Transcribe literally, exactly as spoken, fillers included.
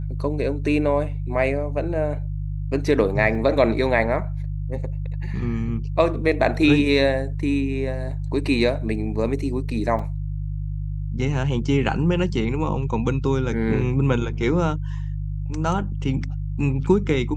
Công nghệ thông tin thôi, may quá, vẫn ờ, vẫn chưa đổi ngành, vẫn còn yêu ngành lắm. Ừm, Ơ bên bạn với thi ờ, thi ờ, cuối kỳ á, mình vừa mới thi cuối kỳ xong. vậy hả, hèn chi rảnh mới nói chuyện đúng không? Còn bên tôi là Ừ. ừm, bên mình là kiểu ờ, nó thì ừm, cuối kỳ của